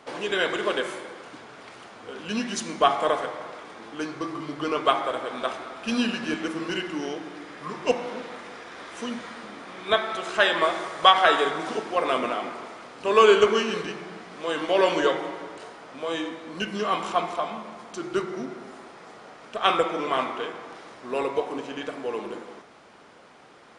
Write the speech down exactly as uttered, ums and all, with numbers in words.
bu ñu demee ba di ko def li ñu gis mu baax te rafet lañ bëgg mu gën a baax te rafet ndax ki ñuy liggéeyal dafa mérité lu ëpp fuñ natt xayma baaxaay gi rek lu ko ëpp war naa mën a am te loolee la koy indi mooy mbooloo mu yokk mooy nit ñu am xam-xam te dëggu te ànd ak maanute loolu bokk na ci li tax mbooloo mu def